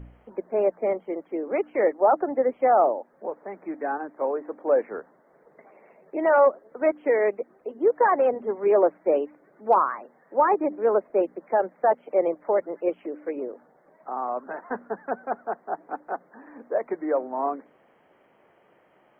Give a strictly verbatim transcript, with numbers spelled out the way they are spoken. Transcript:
To pay attention to. Richard, welcome to the show. Well, thank you, Donna. It's always a pleasure. You know, Richard, you got into real estate. Why? Why did real estate become such an important issue for you? Um, that could be a long...